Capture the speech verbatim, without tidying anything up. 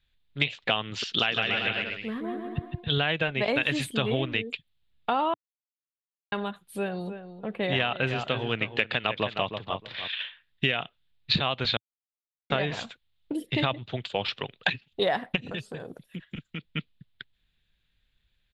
Nicht ganz, leider, leider, leider. Was? Leider nicht. Es Welches ist der Honig. Lebens... Oh, macht Sinn. Okay. Ja, es ist der Honig, der kein Ablaufdatum hat. Ja, schade, schade. Das heißt, ich habe einen Punkt Vorsprung. Ja, das stimmt.